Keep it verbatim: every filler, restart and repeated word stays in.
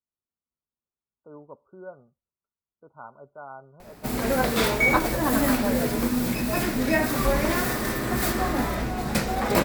ติวกับเพื่อนไปถามอาจารย์ให้อาจารย์